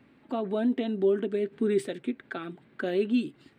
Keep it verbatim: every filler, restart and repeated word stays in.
का one ten volt पे पूरी सर्किट काम करेगी।